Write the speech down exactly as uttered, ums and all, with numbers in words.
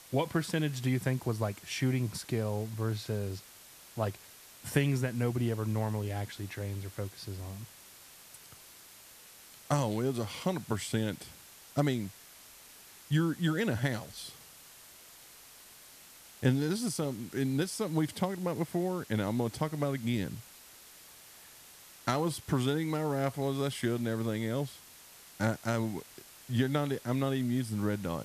what percentage do you think was like shooting skill versus like things that nobody ever normally actually trains or focuses on? Oh, it was a hundred percent. I mean, you're you're in a house, and this is something, and this is something we've talked about before, and I'm going to talk about it again. I was presenting my rifle as I should and everything else. I, I you're not. I'm not even using the red dot.